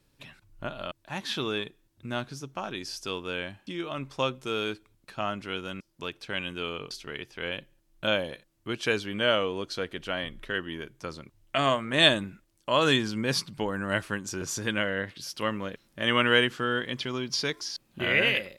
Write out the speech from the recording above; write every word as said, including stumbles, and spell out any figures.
Uh-oh. Actually, no, because the body's still there. If you unplug the Kandra, then, like, turn into a Wraith, right? Alright. Which, as we know, looks like a giant Kirby that doesn't. Oh, man. All these Mistborn references in our Stormlight. Anyone ready for Interlude six? Yeah. Right.